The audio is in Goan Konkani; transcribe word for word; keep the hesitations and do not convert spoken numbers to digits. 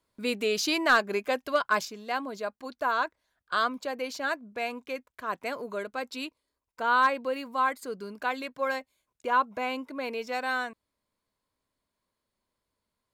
विदेशी नागरिकत्व आशिल्ल्या म्हज्या पुताक आमच्या देशांत बँकेंत खातें उगडपाची काय बरी वाट सोदून काडली पळय त्या बँक मॅनेजरान.